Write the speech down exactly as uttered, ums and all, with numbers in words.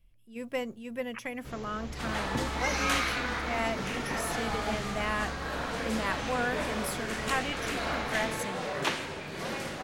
you've been you've been a trainer for a long time. What made you get interested in that in that work, and sort of how did you progress in it?